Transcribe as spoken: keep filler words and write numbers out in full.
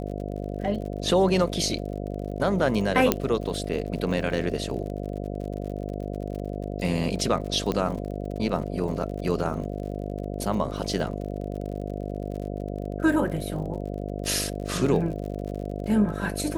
はい。将棋の棋士、何段になればプロとして認められるでしょう。えー、いちばん初段、にばん四段、四段、さんばん八段。プロでしょ。プロ、うん、でも八段